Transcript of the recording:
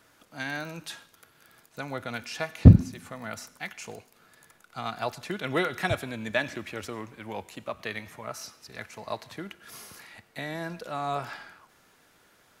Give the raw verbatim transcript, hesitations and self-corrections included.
And then we're going to check the firmware's actual uh, altitude. And we're kind of in an event loop here, so it will keep updating for us the actual altitude. And uh,